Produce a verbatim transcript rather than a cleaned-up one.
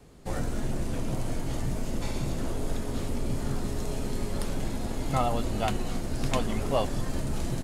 No, that wasn't done. It wasn't even close.